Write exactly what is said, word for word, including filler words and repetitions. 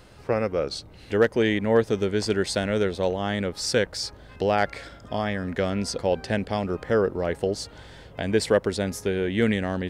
in front of us. Directly north of the visitor center, there's a line of six black iron guns called ten pounder Parrott rifles, and this represents the Union Army